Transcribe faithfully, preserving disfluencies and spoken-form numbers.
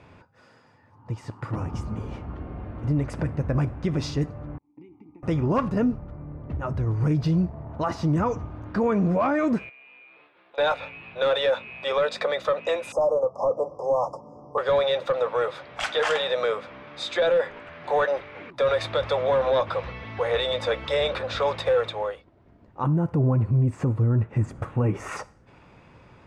They surprised me. I didn't expect that they might give a shit. I didn't think that they loved him. Now they're raging, lashing out, going wild. Nap, Nadia, the alert's coming from inside an apartment block. We're going in from the roof. Get ready to move. Stratter, Gordon, don't expect a warm welcome. We're heading into gang-controlled territory. I'm not the one who needs to learn his place.